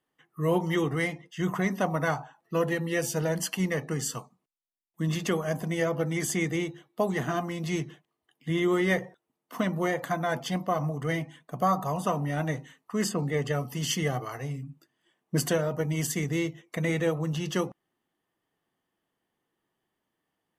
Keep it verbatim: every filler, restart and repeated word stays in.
ရိုးမြို့တွင်ယူကရိန်းသမ္မတဗလော်ဒီမီယာဇလန်စကီနှင့်တွေ့ဆုံဝန်ကြီးချုပ်အန်သိုနီအယ်ဘနီစီသည်ပုပ်ရဟန်းမင်းကြီးလီယိုရဲ့ဖွင့်ပွဲအခမ်းအနားကျင်းပမှုတွင်ကမ္ဘာခေါင်းဆောင်များနှင့်တွေ့ဆုံခဲ့ကြောင်းသိရှိရပါသည်မစ္စတာအယ်ဘနီစီသည်ကနေဒါဝန်ကြီးချုပ်